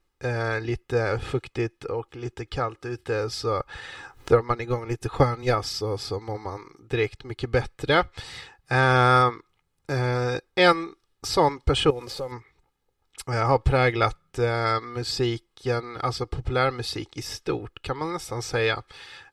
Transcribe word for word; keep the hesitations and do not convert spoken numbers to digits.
eh, lite fuktigt och lite kallt ute, så drar man igång lite skön jazz och så mår man direkt mycket bättre. Eh, eh, en sån person som eh, har präglat eh, musiken, alltså populärmusik i stort kan man nästan säga,